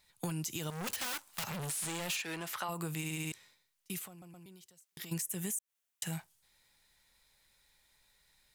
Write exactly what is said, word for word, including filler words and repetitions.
Und ihre Mutter war eine sehr schöne Frau gewesen, die von mir nicht das geringste Wissen hatte.